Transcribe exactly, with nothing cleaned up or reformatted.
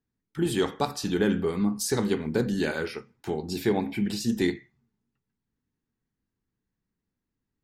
Plusieurs parties de l'album serviront d'habillage pour différentes publicités.